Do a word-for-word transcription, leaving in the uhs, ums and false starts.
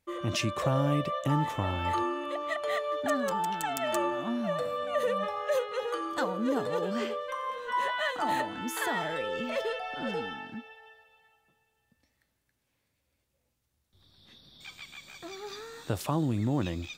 and she cried and cried. Oh, oh no. Oh, I'm sorry. Mm. The following morning,